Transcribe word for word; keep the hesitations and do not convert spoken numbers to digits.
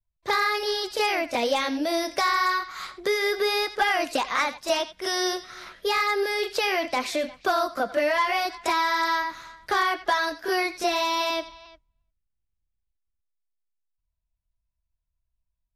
파니체르자 야무가 부부벌자 아체크 야무체르다 슈퍼 코프라레타 칼빵쿨제